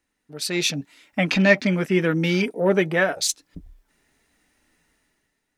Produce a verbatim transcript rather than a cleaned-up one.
conversation and connecting with either me or the guest.